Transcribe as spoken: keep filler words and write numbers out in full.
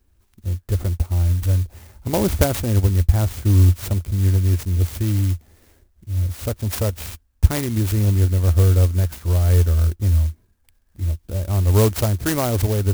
at different times. And I'm always fascinated when you pass through some communities and you'll see, you know, such and such tiny museum you've never heard of next to Riot, or, you know, you know, on the road sign three miles away, this